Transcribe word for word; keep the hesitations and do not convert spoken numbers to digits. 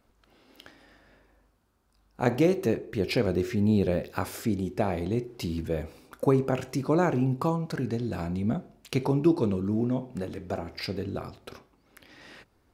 A Goethe piaceva definire affinità elettive quei particolari incontri dell'anima che conducono l'uno nelle braccia dell'altro.